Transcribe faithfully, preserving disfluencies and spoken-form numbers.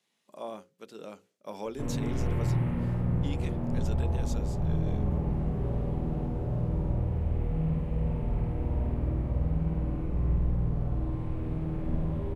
og, hvad det hedder, at holde en tale, så det var sådan ikke, altså den der så... Øh,